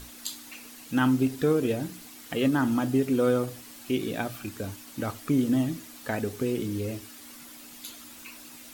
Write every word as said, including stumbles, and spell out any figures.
Nam Victoria aye nam madit loyo i Afrika, dok pi ne kado pe iye.